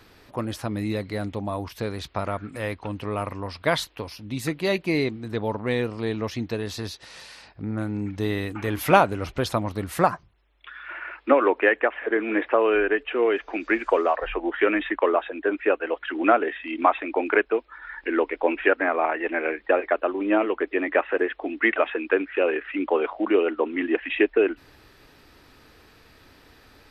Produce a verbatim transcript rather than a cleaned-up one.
con esta medida que han tomado ustedes para eh, controlar los gastos. Dice que hay que devolverle los intereses de, del F L A, de los préstamos del F L A. No, lo que hay que hacer en un Estado de Derecho es cumplir con las resoluciones y con las sentencias de los tribunales, y más en concreto, en lo que concierne a la Generalitat de Cataluña, lo que tiene que hacer es cumplir la sentencia de cinco de julio del dos mil diecisiete del